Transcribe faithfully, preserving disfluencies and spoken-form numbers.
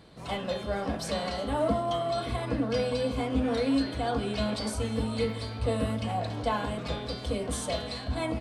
And the grown-up said, oh, Henry, Henry Kelly, don't you see you could have died? But the kid said, Henry.